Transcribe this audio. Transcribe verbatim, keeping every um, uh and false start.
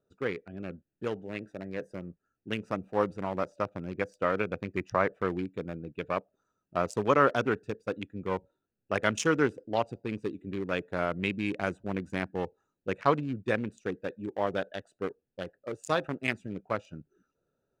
Great. I'm gonna build links and I get some links on Forbes and all that stuff, and they get started. I think they try it for a week and then they give up. Uh, so what are other tips that you can go like, I'm sure there's lots of things that you can do, like, uh, maybe as one example, like, how do you demonstrate that you are that expert? Like, aside from answering the question,